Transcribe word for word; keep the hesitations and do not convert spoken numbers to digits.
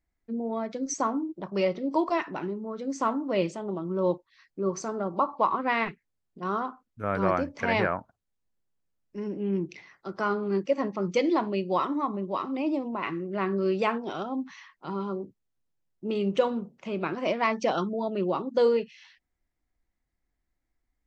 Mua trứng sống, đặc biệt là trứng cút á, bạn nên mua trứng sống về xong rồi bạn luộc, luộc xong rồi bóc vỏ ra. Đó. Rồi Rồi rồi, tiếp cái đấy theo. hiểu. Ừ, ừ. Ờ, còn cái thành phần chính là mì Quảng, hoặc mì Quảng nếu như bạn là người dân ở ờ, miền Trung thì bạn có thể ra chợ mua mì Quảng tươi.